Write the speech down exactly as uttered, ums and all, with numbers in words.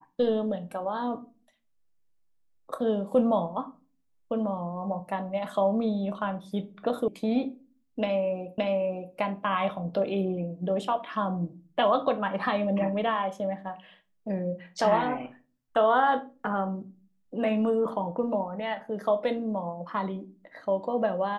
คือเหมือนกับว่า คือคุณหมอคุณหมอหมอกันเนี่ยเขามีความคิดก็คือที่ในในการตายของตัวเองโดยชอบธรรมแต่ว่ากฎหมายไทยมันยังไม่ค่ะได้ใช่ไหมคะเออแต่ใช่ว่าแต่ว่าเอ่มในมือของคุณหมอเนี่ยคือเขาเป็นหมอพาลิเขาก็แบบว่า